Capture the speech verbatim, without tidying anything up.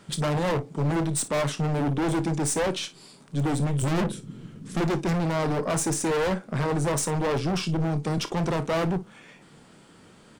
Daniel, por meio do despacho número duzentos e oitenta e sete de dois mil e dezoito, foi determinado à C C E a realização do ajuste do montante contratado